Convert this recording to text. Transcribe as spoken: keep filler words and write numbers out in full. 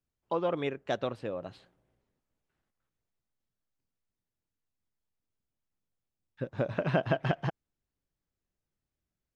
o dormir catorce horas.